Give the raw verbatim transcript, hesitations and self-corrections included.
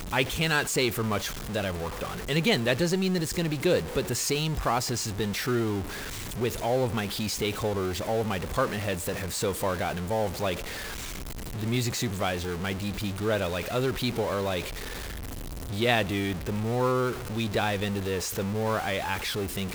I cannot say for much that I've worked on. And again, that doesn't mean that it's going to be good, but the same process has been true with all of my key stakeholders, all of my department heads that have so far gotten involved, like the music supervisor, my D P Greta, like other people are like, yeah, dude, the more we dive into this, the more I actually think